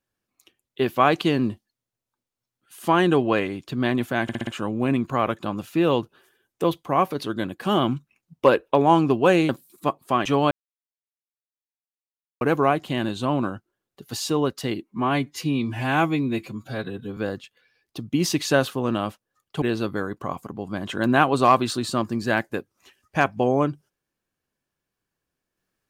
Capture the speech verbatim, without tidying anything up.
if I can find a way to manufacture a winning product on the field, those profits are going to come. But along the way, f- find joy, whatever I can as owner, to facilitate my team having the competitive edge to be successful enough to it is a very profitable venture. And that was obviously something, Zach, that Pat Bowlen